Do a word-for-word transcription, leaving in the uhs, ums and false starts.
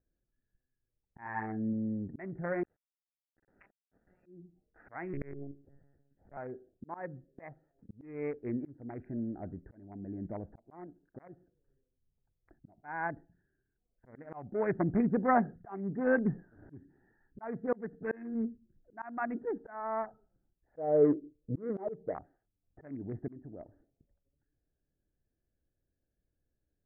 and mentoring, training. So my best year in information, I did twenty-one million dollars top line, gross. Not bad. For a little old boy from Peterborough, done good. No silver spoon, no money to start. So you know stuff. Turn your wisdom into wealth.